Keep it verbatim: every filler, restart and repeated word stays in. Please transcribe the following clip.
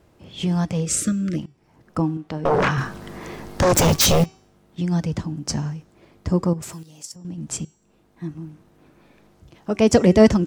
與我哋心靈共對話。多謝主與我哋同在，禱告奉耶穌名字，阿門。我繼續嚟到同